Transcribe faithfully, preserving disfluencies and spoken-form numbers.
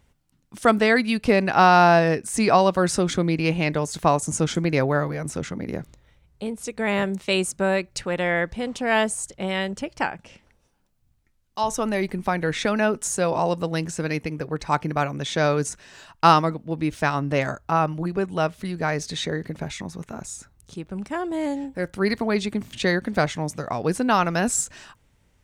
From there, you can uh, see all of our social media handles to follow us on social media. Where are we on social media? Instagram, Facebook, Twitter, Pinterest, and TikTok. Also on there, you can find our show notes. So all of the links of anything that we're talking about on the shows um, are, will be found there. Um, we would love for you guys to share your confessionals with us. Keep them coming. There are three different ways you can share your confessionals. They're always anonymous.